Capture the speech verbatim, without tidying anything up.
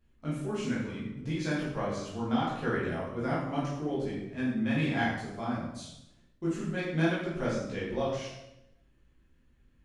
Unfortunately, these enterprises were not carried out without much cruelty and many acts of violence, which would make men of the present day blush.